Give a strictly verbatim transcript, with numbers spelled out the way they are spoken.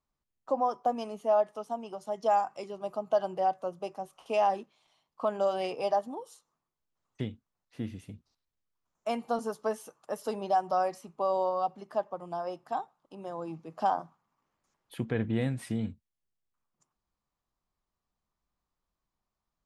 Como también hice hartos amigos allá, ellos me contaron de hartas becas que hay con lo de Erasmus. Sí, sí, sí, sí. Entonces, pues estoy mirando a ver si puedo aplicar para una beca y me voy becada. Súper bien, sí.